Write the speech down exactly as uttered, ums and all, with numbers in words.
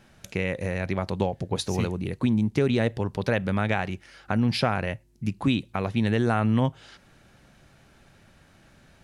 che è arrivato dopo, questo sì. volevo dire. Quindi in teoria Apple potrebbe magari annunciare di qui alla fine dell'anno